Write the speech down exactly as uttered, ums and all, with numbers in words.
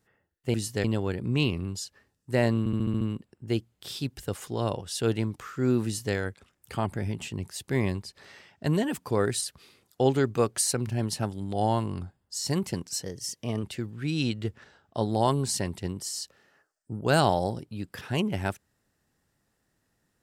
they use their, they know what it means, then they keep the flow. So it improves their comprehension experience. And then, of course, older books sometimes have long sentences, and to read a long sentence well, you kind of have